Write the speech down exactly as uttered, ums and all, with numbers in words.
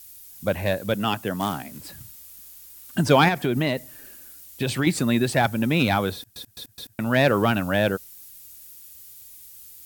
but ha- but not their minds. And so I have to admit, just recently this happened to me. I was running red or running red or